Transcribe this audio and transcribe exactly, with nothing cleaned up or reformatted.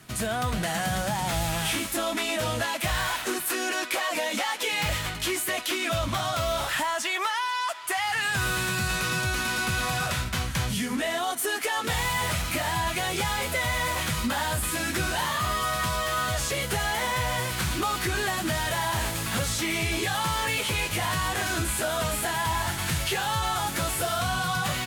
どんな瞳の中映る輝き奇跡をもう始まってる夢をつかめ輝いてまっすぐ明日へ僕らなら星より光るそうさ今日